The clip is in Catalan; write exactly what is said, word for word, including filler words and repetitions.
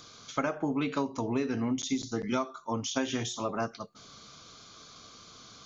Es farà públic el tauler d'anuncis del lloc on s'haja celebrat la prova.